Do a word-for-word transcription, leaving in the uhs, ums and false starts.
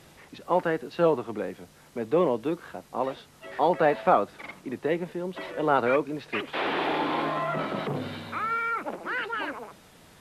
is altijd hetzelfde gebleven. Met Donald Duck gaat alles altijd fout. In de tekenfilms en later ook in de strips.